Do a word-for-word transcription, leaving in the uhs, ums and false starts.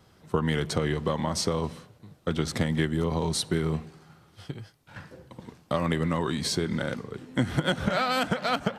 for me to tell you about myself. I just can't give you a whole spiel. I don't even know where you're sitting at. Like